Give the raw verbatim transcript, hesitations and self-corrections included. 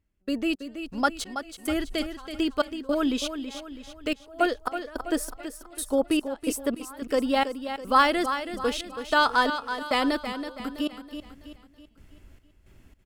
विधि मच्छ सिर ते छाती पर होलिश ते कोलस्कोपी इस्तेमाल करियै वायरस वशता आह्‌ली सैनक